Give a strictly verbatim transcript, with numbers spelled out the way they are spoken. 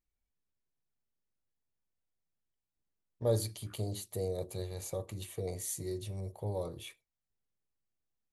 Mas o que que a gente tem na transversal que diferencia de um ecológico?